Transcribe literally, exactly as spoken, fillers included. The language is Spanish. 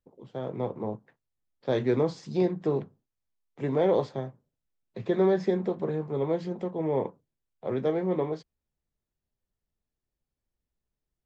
O sea, no, no. O sea, yo no siento, primero, o sea, es que no me siento, por ejemplo, no me siento como, ahorita mismo no me